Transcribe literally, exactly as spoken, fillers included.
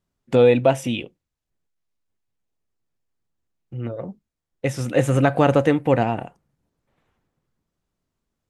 Todo el vacío, ¿no? Eso es- esa es la cuarta temporada.